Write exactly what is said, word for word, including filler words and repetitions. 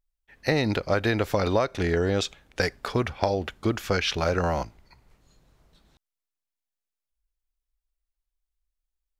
and identify likely areas that could hold good fish later on.